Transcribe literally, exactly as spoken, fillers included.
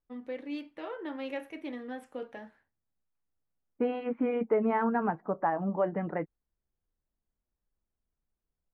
Un perrito, no me digas que tienes mascota. Sí, sí, tenía una mascota, un Golden Retriever.